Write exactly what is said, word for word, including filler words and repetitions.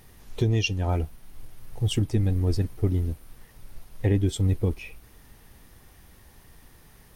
Tenez, général, consultez mademoiselle Pauline, elle est de son époque.